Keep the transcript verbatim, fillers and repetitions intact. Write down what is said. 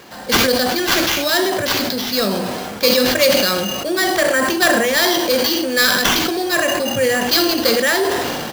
Explotación sexual e prostitución, que lle ofrezan unha alternativa real e digna, así como unha recuperación integral